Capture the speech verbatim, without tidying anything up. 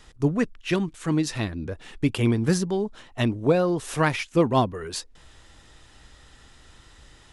The whip jumped from his hand, became invisible, and well thrashed the robbers.